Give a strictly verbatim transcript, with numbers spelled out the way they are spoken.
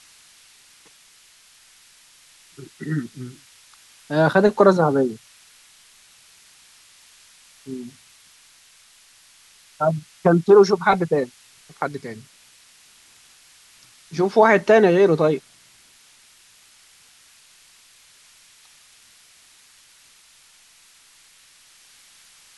آه، خد الكرة الذهبية. مم. طب كنسلوا، شوف حد تاني. شوف حد تاني. شوف واحد تاني غيره طيب.